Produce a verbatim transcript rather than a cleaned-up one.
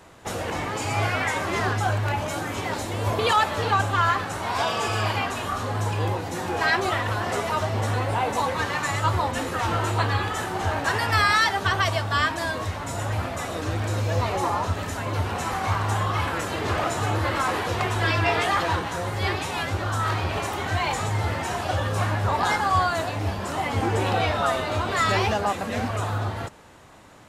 พี่ยศพี่ยศคะน้ำอยู่ไหนคะเอาของก่อนได้ไหมเอาของก่อนนะแป๊บนึงนะเดี๋ยวค่ะถ่ายเดี๋ยวแป๊บนึงใจไหมล่ะเอาไปเลยเดี๋ยวรอแป๊บนึง